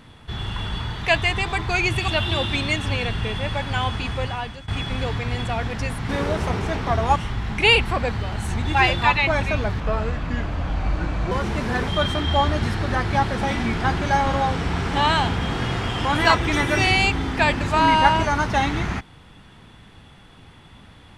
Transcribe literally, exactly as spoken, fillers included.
करते थे, बट कोई किसी को अपने ओपिनियंस नहीं रखते थे. But now people are just keeping the opinions out, which is वो सबसे कड़वा ग्रेट फॉर बिग बॉस. आपको ऐसा लगता है कि बिग बॉस के घर पर्सन कौन है जिसको जाके आप ऐसा ही मीठा खिलाए और हाँ कौन है आपकी नजर में कड़वा मीठा खिलाना चाहेंगे?